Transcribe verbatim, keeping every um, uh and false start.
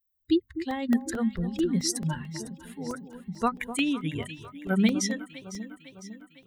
piepkleine trampolines te maken voor bacteriën, waarmee ze